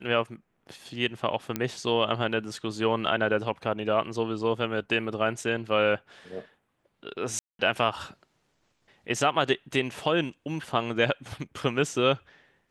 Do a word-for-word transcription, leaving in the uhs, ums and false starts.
wäre auf jeden Fall auch für mich so einfach in der Diskussion einer der Top-Kandidaten sowieso, wenn wir den mit reinziehen, weil ja. es ist einfach, ich sag mal, de- den vollen Umfang der Prämisse